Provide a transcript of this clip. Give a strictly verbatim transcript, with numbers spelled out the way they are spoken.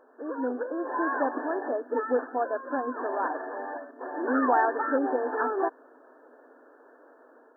Evening is the places to wait for the prince to arrive. Meanwhile, the pages are